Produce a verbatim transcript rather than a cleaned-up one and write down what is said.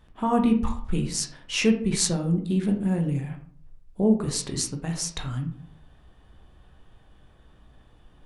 Hardy poppies should be sown even earlier. August is the best time.